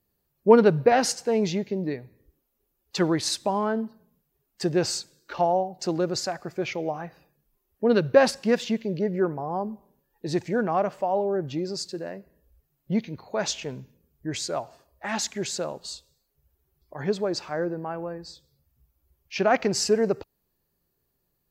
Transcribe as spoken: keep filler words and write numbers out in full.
One of the best things you can do to respond to this call to live a sacrificial life, one of the best gifts you can give your mom is if you're not a follower of Jesus today, you can question yourself. Ask yourselves, are His ways higher than my ways? Should I consider the